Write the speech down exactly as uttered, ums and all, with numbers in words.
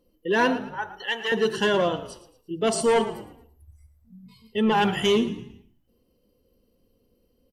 الآن عندي عدة خيارات. الباسورد إما أمحيه